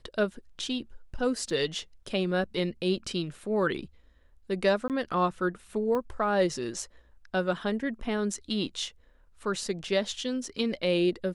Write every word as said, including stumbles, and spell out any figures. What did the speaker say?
of cheap postage came up in eighteen forty. The government offered four prizes of a hundred pounds each for suggestions in aid of